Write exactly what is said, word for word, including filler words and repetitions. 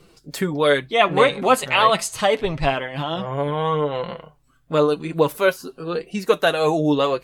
two-word Yeah, name, what's right? Alex's typing pattern, huh? Oh. Well, well, first, he's got that all lowercase